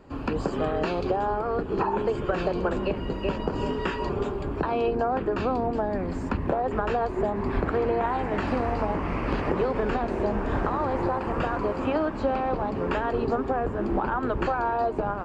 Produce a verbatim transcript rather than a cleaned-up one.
Please protect me again. I ignored the rumors. There's my lesson. Clearly I'm a human. You've been messing. Always talking about the future when you're not even present. Well, I'm the prize. Uh